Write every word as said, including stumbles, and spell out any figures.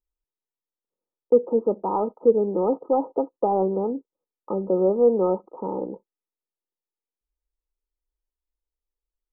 It is about to the northwest of Bellingham on the River North Tyne.